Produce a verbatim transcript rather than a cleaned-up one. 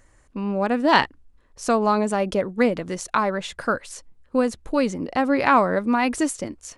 What of that? So long as I get rid of this Irish curse, who has poisoned every hour of my existence.